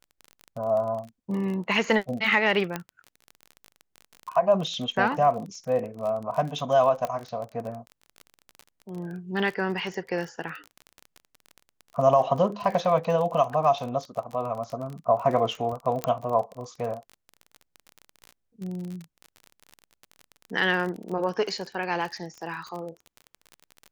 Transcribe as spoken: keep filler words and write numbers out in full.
ف إمم، تحس إن هي حاجة غريبة. حاجة مش مش صح؟ ممتعة بالنسبة لي، ما ما احبش أضيّع وقتي على حاجة شبه كده يعني. إمم، وأنا كمان باحس بكده الصراحة. أنا لو حضرت حاجة شبه كده ممكن أحضرها عشان الناس بتحضرها مثلًا أو حاجة مشهورة، فممكن أحضرها وخلاص كده يعني. إمم. أنا ما باطيقش أتفرّج على أكشن الصراحة خالص.